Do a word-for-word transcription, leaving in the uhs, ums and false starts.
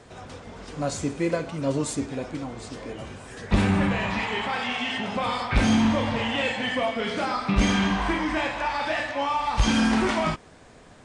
na sepelaki nazo sepela puis na sepela. Faut crier plus fort que ça. Si vous êtes là avec moi.